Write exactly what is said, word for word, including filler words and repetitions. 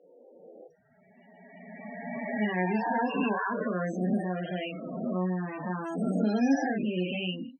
Yeah, I was talking afterwards because I was like, oh my god, so let me start you again.